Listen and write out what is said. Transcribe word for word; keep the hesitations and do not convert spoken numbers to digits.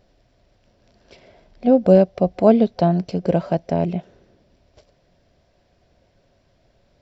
любэ по полю танки грохотали